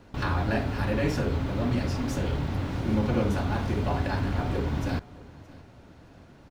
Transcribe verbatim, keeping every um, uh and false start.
หาและหารายได้เสริมแล้วก็มีอาชีพเสริมคุณนพดลสามารถติดต่อได้นะครับเดี๋ยวผมจะ